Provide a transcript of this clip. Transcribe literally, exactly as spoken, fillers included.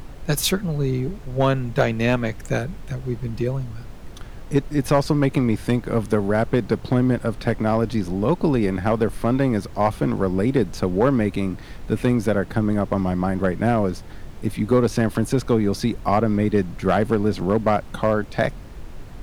that's certainly one dynamic that, that we've been dealing with. It, it's also making me think of the rapid deployment of technologies locally and how their funding is often related to war making. The things that are coming up on my mind right now is if you go to San Francisco, you'll see automated driverless robot car tech